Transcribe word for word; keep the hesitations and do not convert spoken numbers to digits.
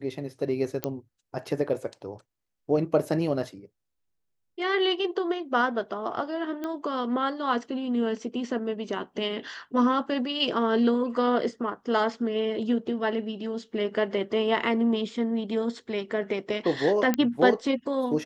Communication इस तरीके से तुम अच्छे से कर सकते हो, वो इन पर्सन ही होना चाहिए। यार लेकिन तुम एक बात बताओ, अगर हम लोग अ, मान लो आजकल यूनिवर्सिटी सब में भी जाते हैं, वहां पे भी अ, लोग स्मार्ट क्लास में यूट्यूब वाले वीडियोस प्ले कर देते हैं या एनिमेशन वीडियोस प्ले कर देते हैं तो वो ताकि वो बच्चे को सोशल